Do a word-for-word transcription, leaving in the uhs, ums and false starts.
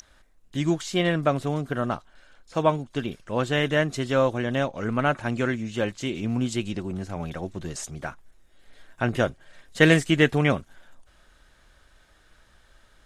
미국 씨엔엔 방송은 그러나 서방국들이 러시아에 대한 제재와 관련해 얼마나 단결을 유지할지 의문이 제기되고 있는 상황이라고 보도했습니다. 한편 젤렌스키 대통령은